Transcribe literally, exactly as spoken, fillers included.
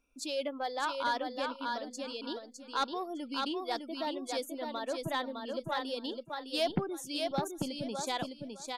చేయడం వల్ల ఆరోగ్యానికి మంచిది అని, అపోహలు వీడి రక్తదానం చేసిన మరో ప్రాణం నిలపాలి అని ఏపూరి శ్రీనివాస్ పిలుపునిచ్చారు.